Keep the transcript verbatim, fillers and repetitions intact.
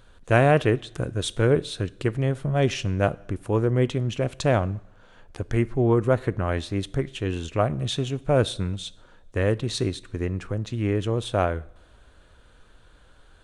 They added that the spirits had given information that before the mediums left town, the people would recognize these pictures as likenesses of persons there deceased within twenty years or so.